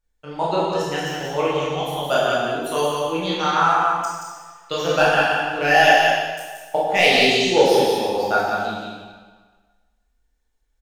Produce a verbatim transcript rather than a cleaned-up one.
Mogą te zmiany spowolnić mocno B M W, co wpłynie na to, że B M W, które okej, okay, jeździło szybko w ostatnich